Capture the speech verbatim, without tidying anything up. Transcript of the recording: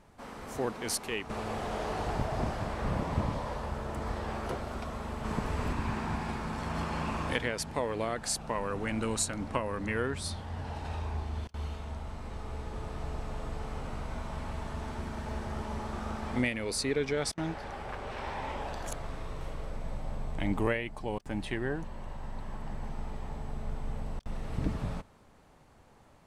Ford Escape. It has power locks, power windows and power mirrors. Manual seat adjustment. And grey cloth interior.